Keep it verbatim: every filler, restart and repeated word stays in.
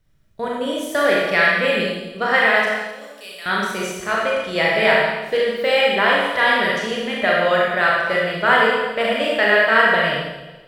उन्नीस सौ इक्यानवे में वह राज कपूर के नाम से स्थापित किया गया फिल्मफेयर लाइफ़टाइम अचीवमेंट अवार्ड प्राप्त करने वाले पहले कलाकार बने।